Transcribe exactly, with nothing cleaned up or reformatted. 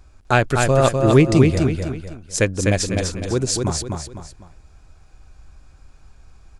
I prefer, I prefer waiting, waiting here, here, said the messenger with a smile.